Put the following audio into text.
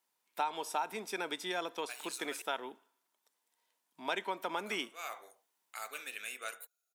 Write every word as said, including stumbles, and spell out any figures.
తాము సాధించిన విజయాలతో స్ఫూర్తినిస్తారు. మరికొంతమంది